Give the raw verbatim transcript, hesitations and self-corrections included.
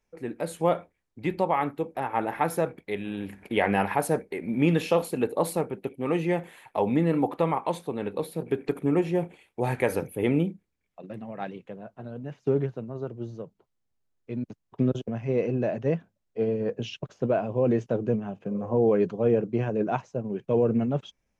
للأسوأ. دي طبعا تبقى على حسب ال... يعني على حسب مين الشخص اللي اتأثر بالتكنولوجيا، او مين المجتمع اصلا اللي اتأثر بالتكنولوجيا، وهكذا. فاهمني؟ الله ينور عليك. انا انا نفس وجهة النظر بالظبط، ان التكنولوجيا ما هي الا اداة. آه، الشخص بقى هو اللي يستخدمها في ان هو يتغير بيها للاحسن ويطور من نفسه،